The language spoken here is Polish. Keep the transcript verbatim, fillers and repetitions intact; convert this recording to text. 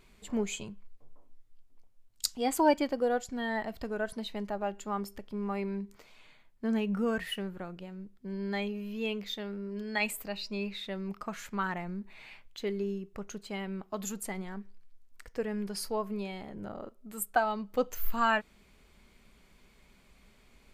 musi. Ja, słuchajcie, tegoroczne, w tegoroczne święta walczyłam z takim moim no, najgorszym wrogiem, największym, najstraszniejszym koszmarem, czyli poczuciem odrzucenia, którym dosłownie no, dostałam po twarzy.